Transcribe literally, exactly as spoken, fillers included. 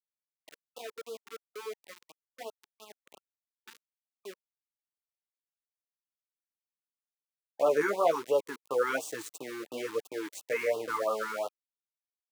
Well, the overall objective for us is to be able to expand our uh,